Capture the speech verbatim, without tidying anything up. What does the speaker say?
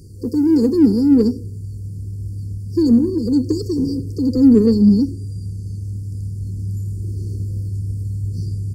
Tụi con có nghĩ tới mẹ không vậy? Hay là muốn mẹ đi tiếp cho con vừa lòng hả?